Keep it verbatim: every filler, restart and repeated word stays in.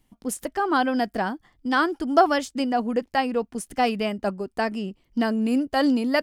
ಪುಸ್ತಕ ಮಾರೋನತ್ರ ನಾನ್ ತುಂಬಾ ವರ್ಷದಿಂದ ಹುಡುಕ್ತಾ ಇರೋ ಪುಸ್ತಕ ಇದೆ ಅಂತ ಗೊತ್ತಾಗಿ ನಂಗ್ ನಿಂತಲ್ ನಿಲ್ಲಕ್